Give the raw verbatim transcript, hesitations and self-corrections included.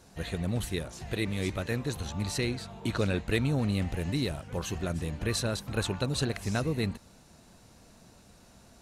Región de Murcia, Premio y Patentes dos mil seis y con el Premio Uniemprendía por su plan de empresas, resultando seleccionado de entre